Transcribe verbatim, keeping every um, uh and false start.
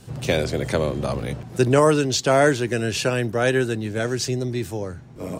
Canada's going to come out and dominate. The Northern Stars are going to shine brighter than you've ever seen them before.